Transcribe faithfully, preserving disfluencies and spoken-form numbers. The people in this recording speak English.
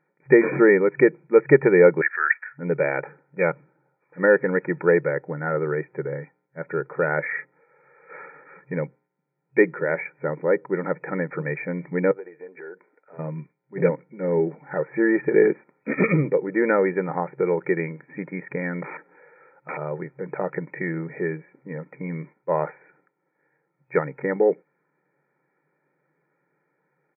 Stage three. Let's get let's get to the ugly first and the bad. Yeah. American Ricky Brabec went out of the race today after a crash. You know, big crash, sounds like. We don't have a ton of information. We know that he's injured. Um, we don't know how serious it is, but we do know he's in the hospital getting C T scans. Uh, we've been talking to his, you know, team boss, Johnny Campbell.